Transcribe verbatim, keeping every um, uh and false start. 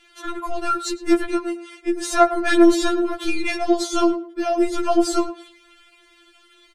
Some called out significantly in the Sacramento Sun Joaquin and also Belize and also